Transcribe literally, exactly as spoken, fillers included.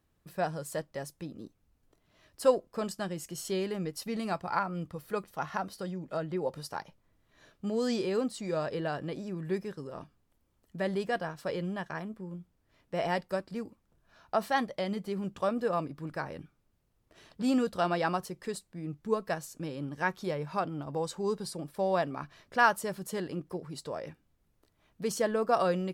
før havde sat deres ben i. To kunstneriske sjæle med tvillinger på armen på flugt fra hamsterhjul og leverpostej. Modige eventyrere eller naive lykkeriddere. Hvad ligger der for enden af regnbuen? Hvad er et godt liv? Og fandt Anne det, hun drømte om i Bulgarien? Lige nu drømmer jeg mig til kystbyen Burgas med en rakia i hånden og vores hovedperson foran mig, klar til at fortælle en god historie. Hvis jeg lukker øjnene,